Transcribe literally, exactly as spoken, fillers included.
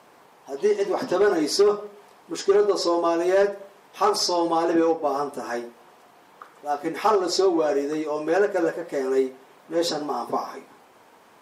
هذه عد واحتملنا يسو مشكلة الصوماليات حل صومالي بيوبا أنت هاي لكن حل سو واردي أو مالك لك كيني ليش ما أنفعه